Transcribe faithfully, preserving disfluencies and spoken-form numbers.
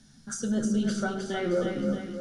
Approximately from Nairobi.